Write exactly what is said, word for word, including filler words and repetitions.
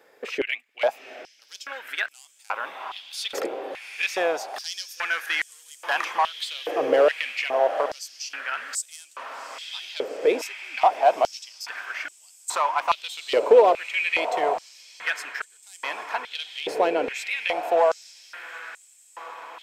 shooting with an original Vietnam pattern sixty. This is kind of one of the early benchmarks of American general purpose machine guns, and I have basically not had much chance to ever shoot one. So I thought this would be a cool opportunity to get some trigger time in and kind of get a baseline understanding for